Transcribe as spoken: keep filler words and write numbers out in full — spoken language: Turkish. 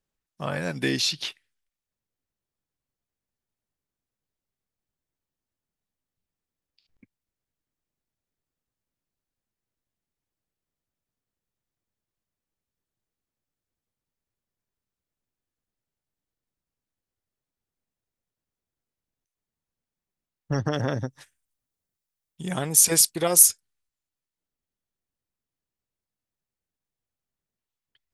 Aynen değişik. Yani ses biraz